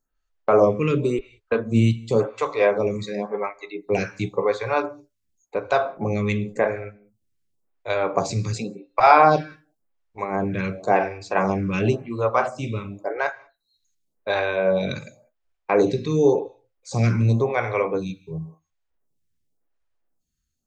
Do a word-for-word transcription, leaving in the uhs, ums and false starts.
Kalau aku lebih lebih cocok ya kalau misalnya memang jadi pelatih profesional tetap mengawinkan eh, passing-passing cepat, mengandalkan serangan balik juga pasti Bang karena eh, hal itu tuh sangat menguntungkan kalau bagiku.